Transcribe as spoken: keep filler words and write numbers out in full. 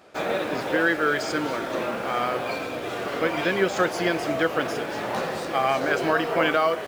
It's very, very similar. Uh, but then you'll start seeing some differences. Um, as Marty pointed out,